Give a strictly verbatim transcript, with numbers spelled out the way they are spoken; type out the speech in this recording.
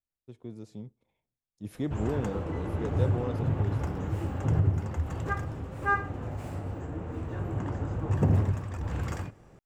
essas coisas assim. E fiquei bom, né? Eu fiquei até bom nessas coisas também.